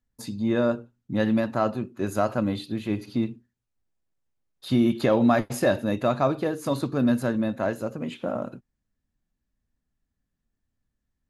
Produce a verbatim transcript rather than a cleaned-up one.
conseguia me alimentar do- exatamente do jeito que, que, que é o mais certo, né? Então acaba que são suplementos alimentares exatamente para